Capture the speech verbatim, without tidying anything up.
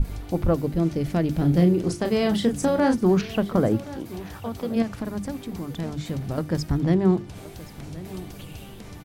U progu piątej fali pandemii ustawiają się coraz dłuższe kolejki. O tym, jak farmaceuci włączają się w walkę z pandemią,